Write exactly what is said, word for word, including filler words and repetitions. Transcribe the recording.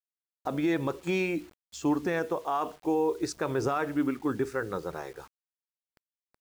اب یہ مکی صورتیں ہیں تو آپ کو اس کا مزاج بھی بالکل ڈفرینٹ نظر آئے گا.